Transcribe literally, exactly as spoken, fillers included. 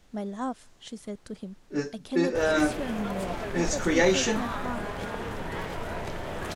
My love, she said to him, it, I cannot it, uh, kiss you anymore. It's creation.